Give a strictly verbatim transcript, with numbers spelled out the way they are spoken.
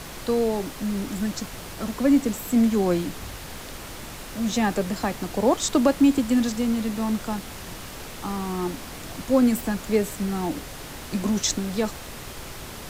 то, значит, руководитель с семьей уезжает отдыхать на курорт, чтобы отметить день рождения ребенка. Пони, соответственно, игрушечный